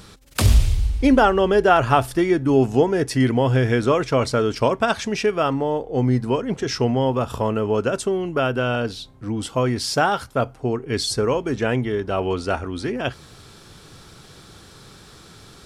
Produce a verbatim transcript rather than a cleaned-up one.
این برنامه در هفته دوم تیر ماه هزار و چهارصد و چهار پخش میشه و ما امیدواریم که شما و خانوادتون بعد از روزهای سخت و پر اضطراب جنگ دوازده روزه اخیر